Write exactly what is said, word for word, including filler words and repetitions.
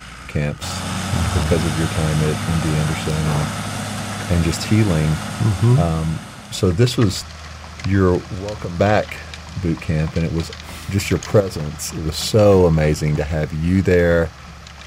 camps because of your time at M D Anderson and, and just healing. Mm-hmm. Um, so this was your welcome back boot camp, and it was just your presence. It was so amazing to have you there